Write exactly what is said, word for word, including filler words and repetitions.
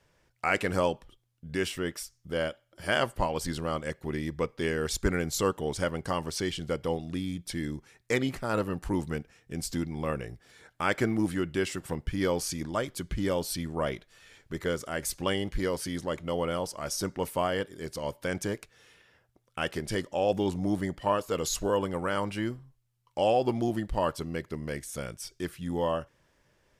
I can help districts that have policies around equity, but they're spinning in circles, having conversations that don't lead to any kind of improvement in student learning. I can move your district from P L C light to P L C right, because I explain P L Cs like no one else. I simplify it. It's authentic. I can take all those moving parts that are swirling around you, all the moving parts, and make them make sense. If you are